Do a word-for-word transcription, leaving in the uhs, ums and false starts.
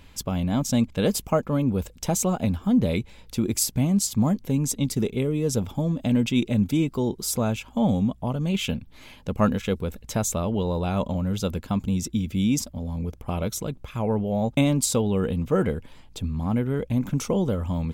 It's by announcing that it's partnering with Tesla and Hyundai to expand SmartThings into the areas of home energy and vehicle slash home automation. The partnership with Tesla will allow owners of the company's E Vs, along with products like Powerwall and solar inverter, to monitor and control their home